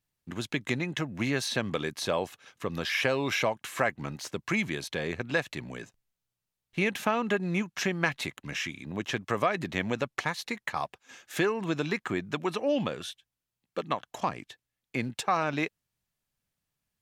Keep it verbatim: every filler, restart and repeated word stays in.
and was beginning to reassemble itself from the shell-shocked fragments the previous day had left him with. He had found a Nutrimatic machine which had provided him with a plastic cup filled with a liquid that was almost, but not quite, entirely